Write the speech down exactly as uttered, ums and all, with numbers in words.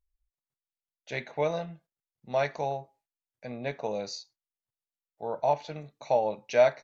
Jaqueline, Michael, and Nicholas were often called Jack